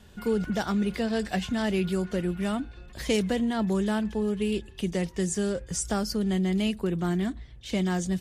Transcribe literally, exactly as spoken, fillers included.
کو د امریکا غږ آشنا ریډیو پروگرام خیبر نه بولان پورې کې درته ز استاسو نننې قربانه شیناز